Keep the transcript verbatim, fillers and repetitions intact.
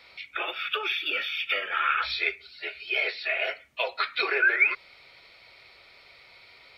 Powtórz jeszcze raz. Zwierzę, o którym...